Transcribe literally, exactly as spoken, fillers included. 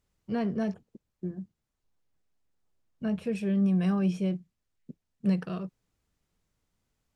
那那嗯，那确实你没有一些那个